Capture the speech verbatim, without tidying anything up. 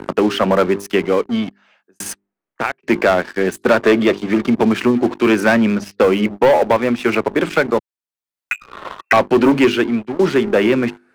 Mateusza Morawieckiego i z taktykach, strategiach i wielkim pomyślunku, który za nim stoi, bo obawiam się, że po pierwsze go, a po drugie, że im dłużej dajemy